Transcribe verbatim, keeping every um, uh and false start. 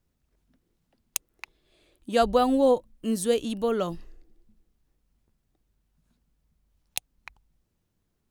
Yɔ́buɔŋ wo nzwe ibɔlɔ.